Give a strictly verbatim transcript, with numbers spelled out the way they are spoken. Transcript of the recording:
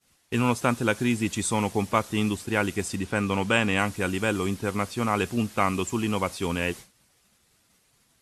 E nonostante la crisi ci sono comparti industriali che si difendono bene anche a livello internazionale puntando sull'innovazione.